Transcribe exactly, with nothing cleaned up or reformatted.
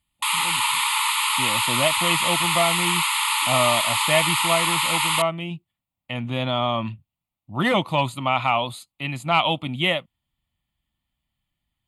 Yeah, so that place opened by me. Uh, a Savvy Sliders opened by me. And then um, real close to my house, and it's not open yet,